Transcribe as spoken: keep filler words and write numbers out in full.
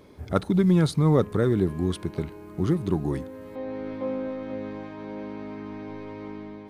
откуда меня снова отправили в госпиталь, уже в другой.